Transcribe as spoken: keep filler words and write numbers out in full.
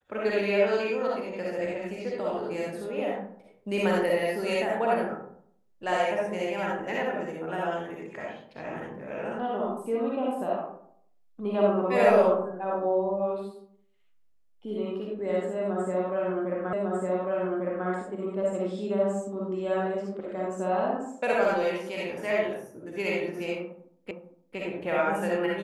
Porque el libro dice uno tiene que hacer ejercicio todos los días de su vida, ni mantener su dieta. Bueno, no, la dieta se tiene que mantener porque si no la van a criticar, claramente, ¿verdad? No, no, sí es muy cansado. Digamos, pero la voz, tienen que cuidarse demasiado para no enfermarse, demasiado para no enfermarse, tienen que hacer giras mundiales súper cansadas. Pero cuando ellos quieren hacerlas, es decir, ellos deciden que, que, que van a hacer una